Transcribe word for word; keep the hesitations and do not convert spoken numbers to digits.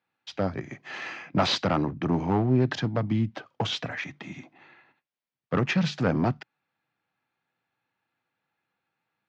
vztahy. Na stranu druhou je třeba být ostražitý. Pro čerstvé matky